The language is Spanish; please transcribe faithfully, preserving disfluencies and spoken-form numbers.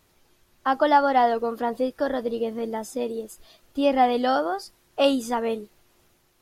Ha colaborado con Francisco Rodríguez en las series "Tierra de lobos" e "Isabel".